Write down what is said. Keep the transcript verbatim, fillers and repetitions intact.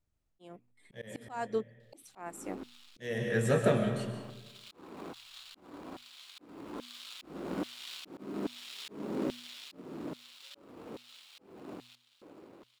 Se for adulto, é mais fácil. É, exatamente.